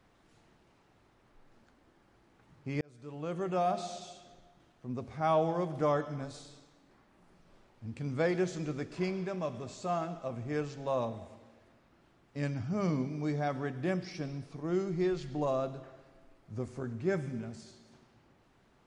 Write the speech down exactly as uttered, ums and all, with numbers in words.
He has delivered us from the power of darkness and conveyed us into the kingdom of the Son of His love, in whom we have redemption through His blood, the forgiveness